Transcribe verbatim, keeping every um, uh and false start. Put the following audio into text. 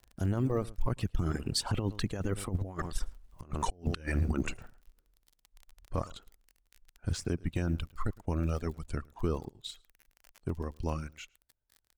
a number of porcupines huddled together for warmth on a cold day in winter. But as they began to prick one another with their quills, they were obliged